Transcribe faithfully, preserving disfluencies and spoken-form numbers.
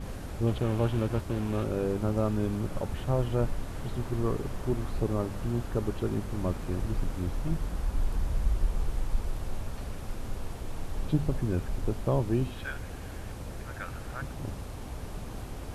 Zaznaczamy właśnie na każdym nadanym obszarze. Kursor na niska, by czytać informacje. Dyscypliński. Czysto fineski. To jest to wyjście.